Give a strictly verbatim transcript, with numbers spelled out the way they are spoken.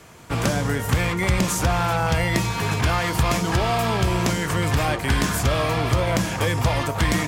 Everything inside. Now you find the wall, it feels like it's over. They bought a piece.